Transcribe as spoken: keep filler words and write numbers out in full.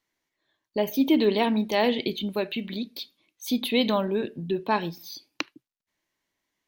La cité de l'Ermitage est une voie publique située dans le de Paris.